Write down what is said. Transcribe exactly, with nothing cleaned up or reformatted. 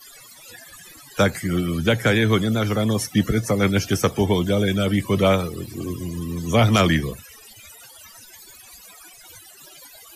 tak vďaka jeho nenažranosti predsa len ešte sa pohol ďalej na východ a zahnali ho.